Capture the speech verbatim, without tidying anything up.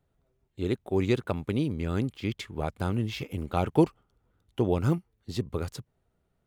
ییٚلہ courier company میٲنۍ چٹھۍ واتناونہٕ نش انکار کوٚر تہٕ ووٚنہم ز بہٕ گژھہٕ